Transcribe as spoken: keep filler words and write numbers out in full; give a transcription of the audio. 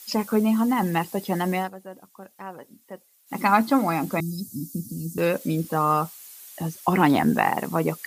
csak hogy néha nem, mert hogyha nem élvezed, akkor elvezed. Tehát nekem a csomó olyan könyv, mint, mint a, az Aranyember, vagy a